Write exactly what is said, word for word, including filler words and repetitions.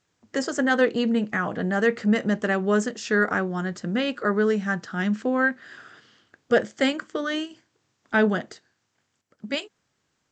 This was another evening out, another commitment that I wasn't sure I wanted to make or really had time for, but thankfully, I went. Being